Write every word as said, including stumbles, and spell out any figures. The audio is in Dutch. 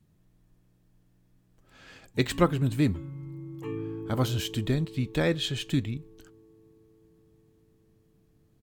Ik sprak eens met Wim. Hij was een student die tijdens zijn studie